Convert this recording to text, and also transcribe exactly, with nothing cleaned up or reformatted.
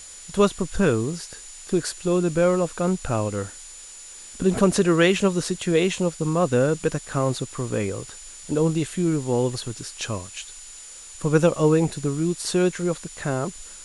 It was proposed to explode a barrel of gunpowder, but in consideration of the situation of the mother, better counsel prevailed, and only a few revolvers were discharged. For whether owing to the rude surgery of the camp,